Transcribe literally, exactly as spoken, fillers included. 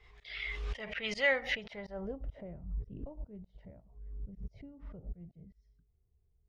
The preserve features a loop trail, the Oak Ridge Trail, with two footbridges.